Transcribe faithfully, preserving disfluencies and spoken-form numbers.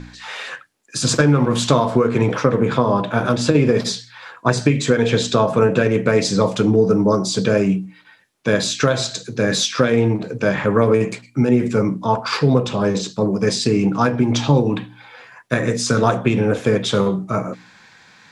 It's the same number of staff working incredibly hard. And I say this, I speak to N H S staff on a daily basis, often more than once a day. They're stressed, they're strained, they're heroic. Many of them are traumatized by what they're seeing. I've been told uh, it's uh, like being in a theatre uh,